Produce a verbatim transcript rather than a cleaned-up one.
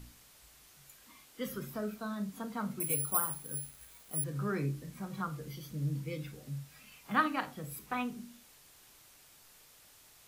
This was so fun. Sometimes we did classes as a group, and sometimes it was just an individual. And I got to spank